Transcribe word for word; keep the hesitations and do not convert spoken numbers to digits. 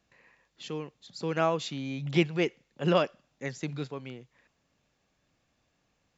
so so now she gain weight a lot and same goes for me